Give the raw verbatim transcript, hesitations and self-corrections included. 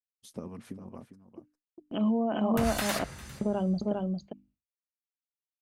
مستقبل فيما بعد. هو هو أقدر على المستقبل